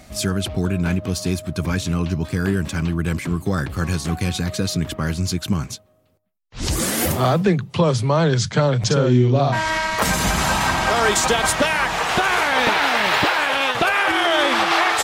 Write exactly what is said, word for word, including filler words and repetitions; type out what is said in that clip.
Service ported ninety plus days with device and eligible carrier and timely redemption required. Card has no cash access and expires in six months. I think plus minus kind of tell you a lot. Curry steps back. Bang! Bang! Bang!